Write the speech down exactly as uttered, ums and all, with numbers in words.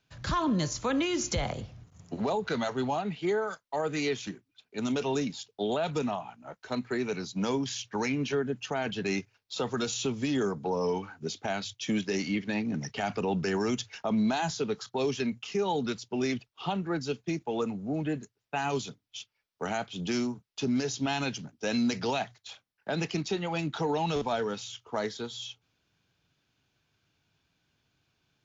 Columnist for Newsday. Welcome, everyone. Here are the issues. In the Middle East, Lebanon, a country that is no stranger to tragedy, suffered a severe blow this past Tuesday evening in the capital, Beirut. A massive explosion killed, it's believed, hundreds of people and wounded thousands, perhaps due to mismanagement and neglect. And the continuing coronavirus crisis.